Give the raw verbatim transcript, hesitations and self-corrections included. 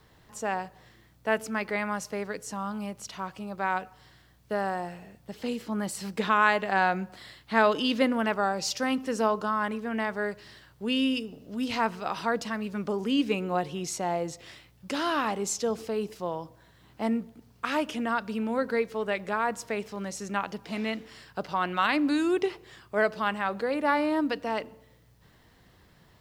That's, uh, that's my grandma's favorite song. It's talking about the the faithfulness of God, um, how even whenever our strength is all gone, even whenever we we have a hard time even believing what he says, God is still faithful. And I cannot be more grateful that God's faithfulness is not dependent upon my mood or upon how great I am, but that